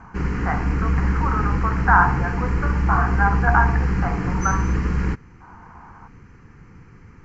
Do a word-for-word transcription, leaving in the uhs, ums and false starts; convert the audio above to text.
Testo che furono portati a questo standard altri sei bombardieri.